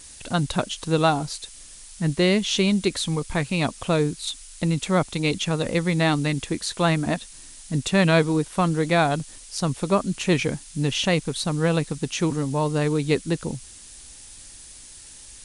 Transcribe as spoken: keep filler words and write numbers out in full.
untouched to the last, and there she and Dixon were packing up clothes and interrupting each other every now and then to exclaim at, and turn over with fond regard, some forgotten treasure in the shape of some relic of the children while they were yet little.